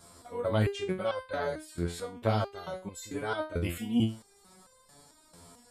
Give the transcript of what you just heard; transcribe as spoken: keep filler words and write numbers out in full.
oramai celebrata, salutata, considerata, definita